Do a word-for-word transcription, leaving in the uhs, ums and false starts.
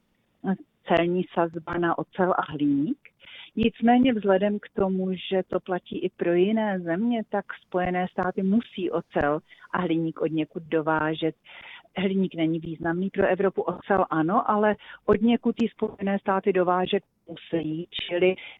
celní sazba na ocel a hliník. Nicméně vzhledem k tomu, že to platí i pro jiné země, tak Spojené státy musí ocel a hliník odněkud dovážet. Hliník není významný pro Evropu, ocel ano, ale odněkud jí Spojené státy dovážet musí, čili